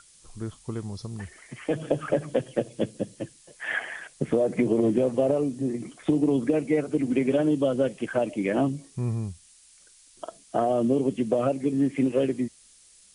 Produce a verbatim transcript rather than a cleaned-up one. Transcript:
थोड़े खुले मौसम में स्वाद की खरोजा बहरहाल सुख रोजगार के तो निगरानी बाजार की खार की गया नूर को बाहर गिर सिनगाड़ी